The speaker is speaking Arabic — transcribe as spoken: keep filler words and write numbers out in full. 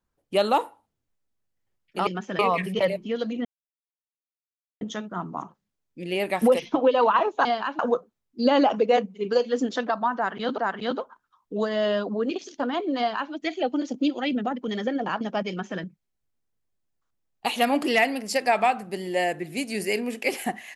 يلا اه اللي مثلا اه يرجع في كلامه، بجد يلا بينا نشجع بعض. اللي يرجع في و- كلامه. ولو عارفه عارفه و- لا لا بجد بجد لازم نشجع بعض على الرياضه على الرياضه و... ونفسي كمان عارفه بس احنا لو كنا ساكنين قريب من بعض كنا نزلنا لعبنا بادل مثلا. احنا ممكن لعلمك نشجع بعض بال... بالفيديوز، ايه المشكلة؟